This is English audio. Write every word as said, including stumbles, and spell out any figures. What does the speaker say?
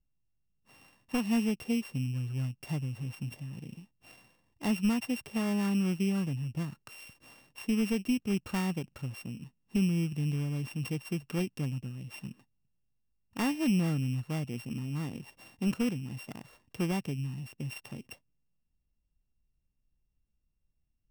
Her hesitation was what tethered her sincerity. As much as Caroline revealed in her books, she was a deeply private person who moved into relationships with great deliberation. I had known enough writers in my life, including myself, to recognize this trait.